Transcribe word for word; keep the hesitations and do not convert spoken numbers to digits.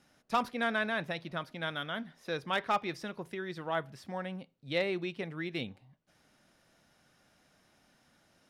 Tomsky nine nine nine, thank you, Tomsky nine nine nine, says, my copy of Cynical Theories arrived this morning. Yay, weekend reading.